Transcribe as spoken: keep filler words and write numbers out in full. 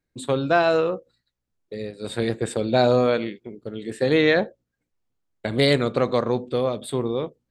un soldado, eh, yo soy este soldado al- con el que se alía, también otro corrupto, absurdo.